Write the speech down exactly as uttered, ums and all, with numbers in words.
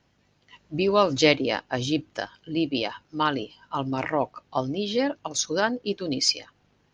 Viu a Algèria, Egipte, Líbia, Mali, el Marroc, el Níger, el Sudan i Tunísia.